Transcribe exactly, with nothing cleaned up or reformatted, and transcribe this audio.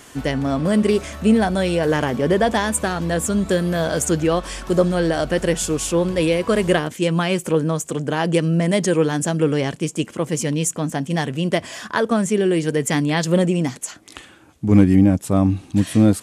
Suntem mândri, vin la noi la radio. De data asta sunt în studio cu domnul Petre Șușu, e coregrafie, maestrul nostru drag, e managerul ansamblului artistic profesionist Constantin Arvinte al Consiliului Județean Iași. Bună dimineața! Bună dimineața! Mulțumesc